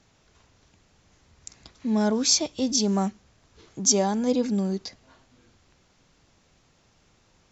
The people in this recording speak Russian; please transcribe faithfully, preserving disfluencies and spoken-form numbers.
маруся и дима диана ревнует